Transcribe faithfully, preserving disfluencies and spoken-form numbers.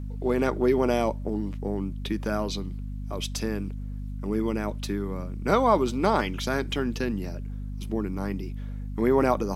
went out, we went out on, on two thousand. I was ten, and we went out to, uh, no, I was nine, because I hadn't turned ten yet. I was born in ninety. And we went out to the